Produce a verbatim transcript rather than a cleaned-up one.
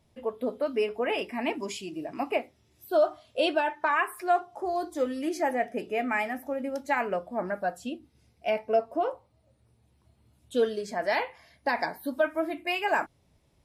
করতে হতো, বের করে এখানে বসিয়ে দিলাম। ওকে, সো এইবার পাঁচ লক্ষ চল্লিশ হাজার থেকে মাইনাস করে দিব চার লক্ষ, আমরা পাচ্ছি এক লক্ষ চল্লিশ হাজার টাকা। সুপার প্রফিট পেয়ে গেলাম।